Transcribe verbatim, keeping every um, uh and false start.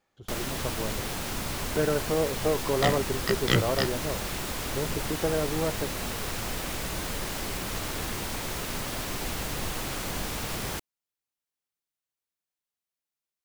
tus alumnos son buenos. Pero eso, eso colaba al principio, pero ahora ya no. Entonces, si tú te gradúas...